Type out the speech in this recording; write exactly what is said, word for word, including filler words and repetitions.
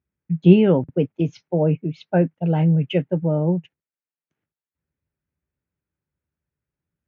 deal with this boy who spoke the language of the world.